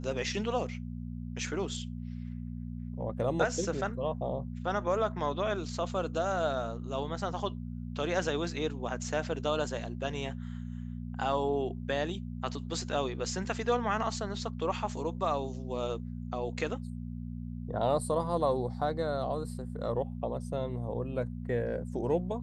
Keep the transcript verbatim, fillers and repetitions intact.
ده ب عشرين دولار، مش فلوس. هو كلام بس منطقي فانا الصراحة اه. فانا بقول لك موضوع السفر ده، لو مثلا تاخد طريقه زي ويز اير وهتسافر دوله زي البانيا او بالي هتتبسط قوي. بس انت في دول معينه اصلا نفسك تروحها في اوروبا او او كده؟ يعني انا الصراحة لو حاجة عاوز أسافر- اروحها مثلا هقول لك آه، في اوروبا